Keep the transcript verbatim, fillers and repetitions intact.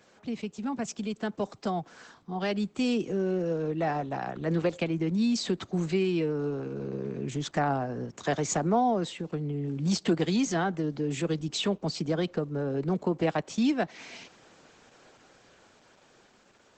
Effectivement, parce qu'il est important. En réalité, euh, la, la, la Nouvelle-Calédonie se trouvait euh, jusqu'à très récemment sur une liste grise hein, de, de juridictions considérées comme non coopératives.